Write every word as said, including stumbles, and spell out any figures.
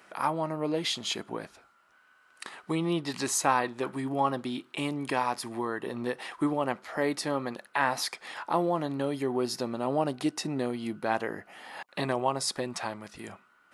I want a relationship with. We need to decide that we want to be in God's Word and that we want to pray to Him and ask, I want to know your wisdom and I want to get to know you better and I want to spend time with you.